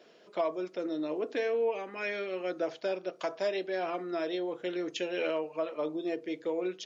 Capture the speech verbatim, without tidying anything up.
کابل ته ننوتی و، اما هغه دفتر د قطر بیا هم نارې وهلې او غږونه یې پې کول